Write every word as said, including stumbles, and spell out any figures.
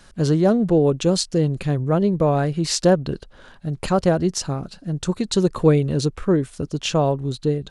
As a young boar just then came running by, he stabbed it, and cut out its heart, and took it to the queen as a proof that the child was dead.